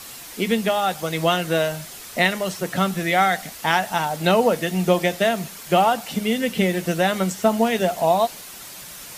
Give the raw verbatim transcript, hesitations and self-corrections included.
Even God, when he wanted the animals to come to the ark, uh, Noah didn't go get them. God communicated to them in some way that all